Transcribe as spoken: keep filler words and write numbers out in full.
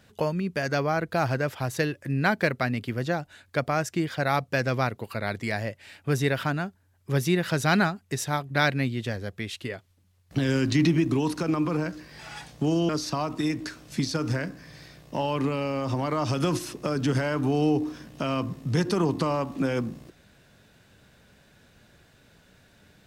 कौमी पैदावार का हदफ हासिल न कर पाने की वजह कपास की ख़राब पैदावार को करार दिया है। वज़ीर खाना वज़ीर ख़जाना इसहाक डार ने ये जायज़ा पेश किया। जी डी पी ग्रोथ का नंबर है वो सात एक फ़ीसद है और हमारा हदफ जो है वो बेहतर होता